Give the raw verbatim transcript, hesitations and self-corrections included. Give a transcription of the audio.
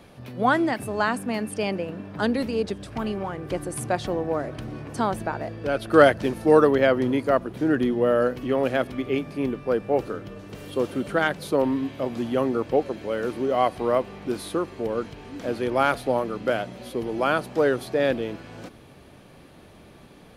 One that's the last man standing under the age of twenty-one gets a special award. Tell us about it. That's correct. In Florida, we have a unique opportunity where you only have to be eighteen to play poker. So to attract some of the younger poker players, we offer up this surfboard as a last longer bet. So the last player standing